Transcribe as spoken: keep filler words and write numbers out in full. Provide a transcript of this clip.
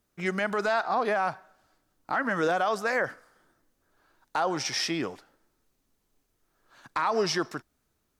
You remember that? Oh, yeah, I remember that. I was there. I was your shield. I was your protection.